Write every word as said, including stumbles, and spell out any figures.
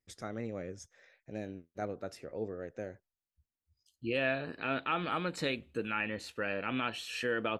time anyways, and then that'll that's your over right there. Yeah, I, I'm I'm gonna take the Niners spread. I'm not sure about